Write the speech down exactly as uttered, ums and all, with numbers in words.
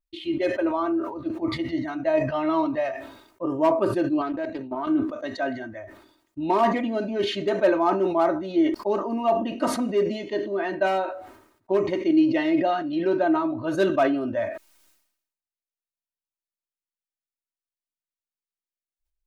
शहीदे पहलवान उहदे कोठे ते जांदा है, गाना होंदा है और वापस जदों आंदा ते मां नूं पता चल जांदा है। मां जिहड़ी होंदी है शहीदे पहलवान नूं मारदी है और उन्होंने अपनी कसम देती है कि तू ऐंदा कोठे ते नहीं जाएगा। नीलो का नाम गजल बाई होंदा है।